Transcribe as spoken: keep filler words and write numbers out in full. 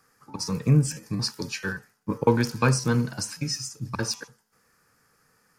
Quotes on insect musculature of August Weismann as thesis advisor.